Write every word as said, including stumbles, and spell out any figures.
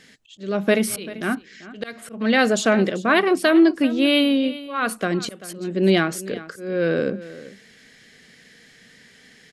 și de la farisei, da? Și dacă formulează așa întrebarea, înseamnă că ei cu asta încep să-l învinuiască, că